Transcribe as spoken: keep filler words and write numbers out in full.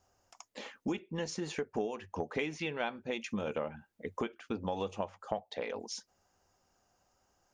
Witnesses report a Caucasian rampage murderer equipped with Molotov cocktails.